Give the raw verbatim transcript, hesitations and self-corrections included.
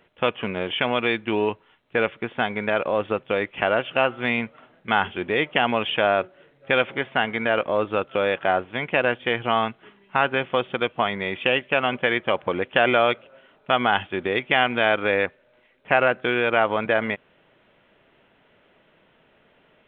تا تونل. شماره دو ترافیک سنگین در آزادراه کرج قزوین محدوده کمالشهر. ترافیک سنگین در آزادراه قزوین کرج تهران حد فاصله پایینه شهید کلانتری تا پل کلاک و محدوده گرمدره. تردد روان در